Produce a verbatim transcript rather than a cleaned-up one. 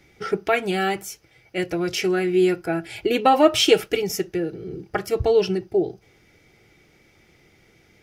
понять этого человека, либо вообще, в принципе, противоположный пол.